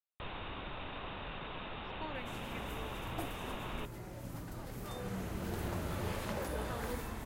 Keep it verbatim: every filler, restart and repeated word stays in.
Скоро